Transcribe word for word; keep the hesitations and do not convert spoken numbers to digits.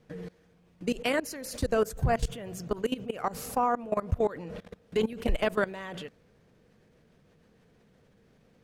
The answers to those questions, believe me, are far more important than you can ever imagine.